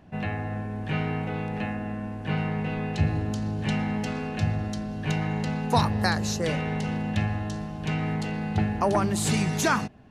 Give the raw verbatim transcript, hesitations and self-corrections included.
Fuck that shit. I wanna see you jump.